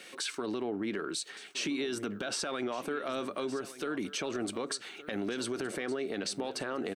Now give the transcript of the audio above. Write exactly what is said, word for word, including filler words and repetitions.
for little readers. She is the best-selling author of over thirty children's books and lives with her family in a small town in